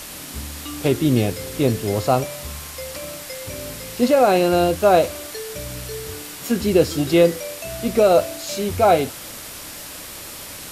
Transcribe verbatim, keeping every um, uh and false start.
可以避免电灼伤。接下来呢，在刺激的时间，一个膝盖